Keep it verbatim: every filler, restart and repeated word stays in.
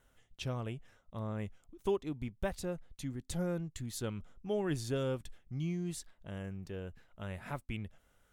Charlie, I thought it would be better to return to some more reserved news, and uh, I have been